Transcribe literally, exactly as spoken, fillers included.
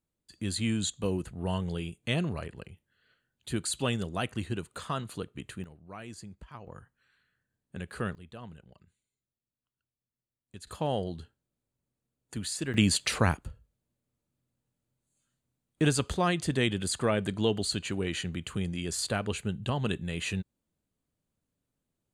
is used both wrongly and rightly to explain the likelihood of conflict between a rising power and a currently dominant one. It's called Thucydides' trap. It is applied today to describe the global situation between the establishment dominant nation